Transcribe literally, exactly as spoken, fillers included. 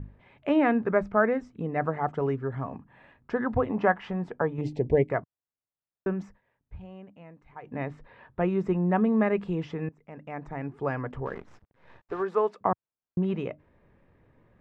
And the best part is, you never have to leave your home. Trigger point injections are used to break up symptoms, pain, and tightness by using numbing medications and anti-inflammatories. The results are immediate.